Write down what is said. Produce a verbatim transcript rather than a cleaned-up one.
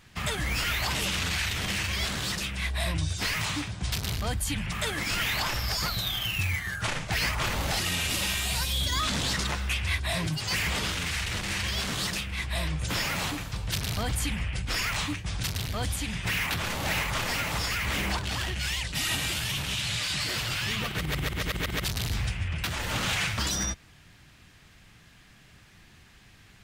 落ちる。落ちる。落ちる。